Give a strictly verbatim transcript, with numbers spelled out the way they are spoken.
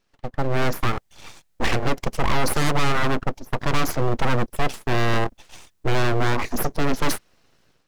فكرني صعب وحاجات كتير أوي صعبة أنا كنت فاكرها في المنطقة بكتير، فما ما حسيت إني فزت